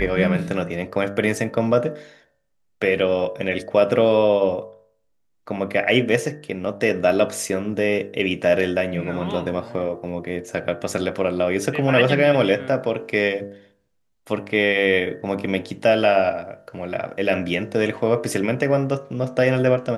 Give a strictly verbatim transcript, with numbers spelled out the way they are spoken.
que obviamente no tienen como experiencia en combate, pero en el cuatro como que hay veces que no te da la opción de evitar el daño como en los No, demás juegos, como que sacar, pasarle por al lado. Y eso es te como una cosa que bañan me molesta prácticamente. porque, porque como que me quita la, como la, el ambiente del juego, especialmente cuando no estás en el departamento.